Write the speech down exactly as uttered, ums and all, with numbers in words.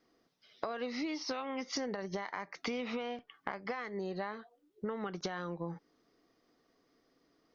Olvis wo mu itsinda rya Active aganira na Umuryango.